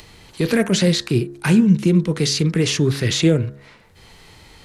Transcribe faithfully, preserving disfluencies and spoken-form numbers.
Y otra cosa es que hay un tiempo que es siempre sucesión.